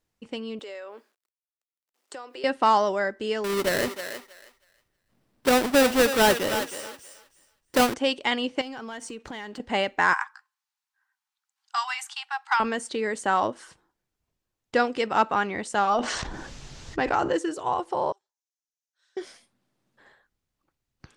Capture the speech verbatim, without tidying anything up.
Everything you do. Don't be a follower, be a leader. Don't hold your grudges. Don't take anything unless you plan to pay it back. Always keep a promise to yourself. Don't give up on yourself. My God, this is awful.